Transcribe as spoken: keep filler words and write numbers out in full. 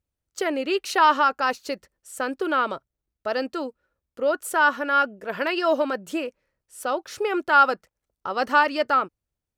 च निरीक्षाः काश्चित् सन्तु नाम, परन्तु प्रोत्साहनाग्रहणयोः मध्ये सौक्ष्म्यं तावत् अवधार्यताम्।